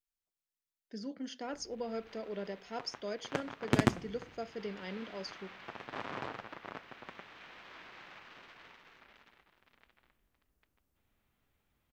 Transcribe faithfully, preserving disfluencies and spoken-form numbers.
Besuchen Staatsoberhäupter oder der Papst Deutschland, begleitet die Luftwaffe den Ein- und Ausflug.